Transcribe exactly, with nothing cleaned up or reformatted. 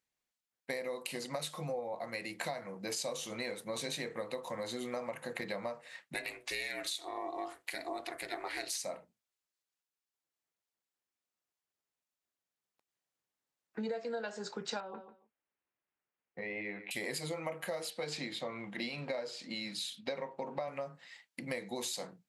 pero que es más como americano, de Estados Unidos. No sé si de pronto conoces una marca que llama Benin Tears o, o que- otra que llama Hellstar. Mira que no las he escuchado. Eh, que esas son marcas, pues sí, son gringas y s- de ropa urbana y me gustan.